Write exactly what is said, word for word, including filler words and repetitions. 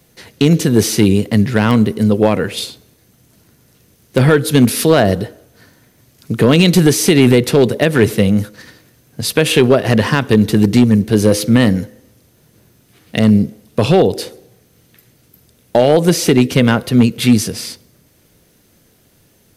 into the sea and drowned in the waters. The herdsmen fled. Going into the city, they told everything, especially what had happened to the demon-possessed men. And behold, all the city came out to meet Jesus.